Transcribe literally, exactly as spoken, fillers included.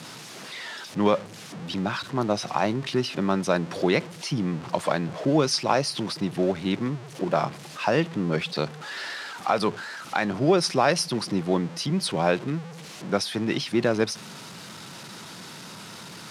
Nur, wie macht man das eigentlich, wenn man sein Projektteam auf ein hohes Leistungsniveau heben oder halten möchte? Also ein hohes Leistungsniveau im Team zu halten, das finde ich weder selbst